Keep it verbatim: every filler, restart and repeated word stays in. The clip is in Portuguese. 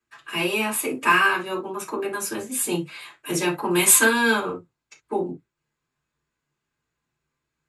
Aí é aceitável algumas combinações assim, mas já começa, tipo